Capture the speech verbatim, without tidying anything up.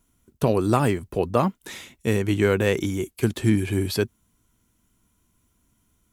ta och livepodda. Vi gör det i Kulturhuset